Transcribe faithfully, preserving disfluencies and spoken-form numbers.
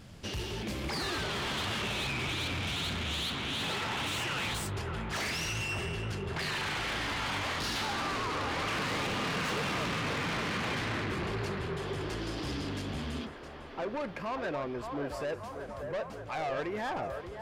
I would comment on this moveset, but I already have.